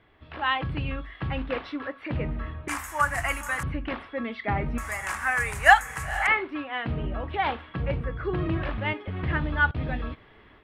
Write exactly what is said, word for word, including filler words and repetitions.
Fly to you and get you a ticket before the early bird tickets finish, guys. You better hurry up and D M me, okay? It's a cool new event. It's coming up. You're gonna be